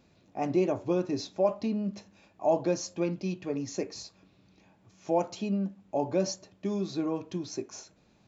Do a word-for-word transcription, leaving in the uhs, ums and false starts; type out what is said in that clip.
and date of birth is fourteenth August twenty twenty-six. fourteenth August two thousand twenty-six.